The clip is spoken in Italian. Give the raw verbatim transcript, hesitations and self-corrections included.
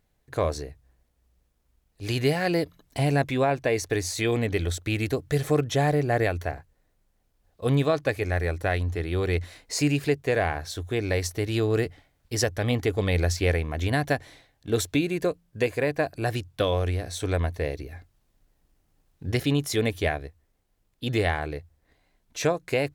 Cose. L'ideale è la più alta espressione dello spirito per forgiare la realtà. Ogni volta che la realtà interiore si rifletterà su quella esteriore, esattamente come la si era immaginata, lo spirito decreta la vittoria sulla materia. Definizione chiave. Ideale. Ciò che è